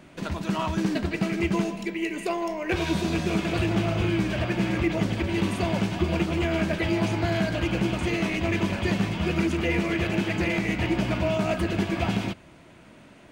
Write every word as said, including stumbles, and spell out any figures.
T'as tapé dans la rue, t'as tapé dans le niveau qui gaspillait le sang. Le mot sur le dos, t'as tapé dans la rue, t'as tapé dans le niveau qui gaspillait le sang. Pour les premiers, t'as gagné en chemin, dans les gars marchés, dans les beaux quartiers. Le de le jeter, au lieu de le flecter, t'as dit pourquoi pas, t'es de plus bas.